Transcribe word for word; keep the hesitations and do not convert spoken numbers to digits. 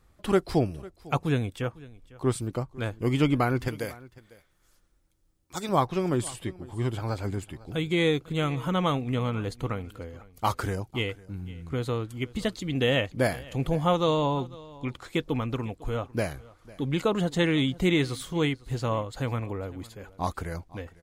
토레쿠오모. 압구정에 있죠. 그렇습니까? 네. 여기저기 많을 텐데. 하긴 뭐 압구정에만 있을 수도 있고 거기서도 장사 잘 될 수도 있고. 아, 이게 그냥 하나만 운영하는 레스토랑일까요? 아 그래요? 예. 음. 그래서 이게 피자집인데 네. 정통 화덕을 크게 또 만들어 놓고요. 네. 또 밀가루 자체를 이태리에서 수입해서 사용하는 걸로 알고 있어요. 아 그래요? 네.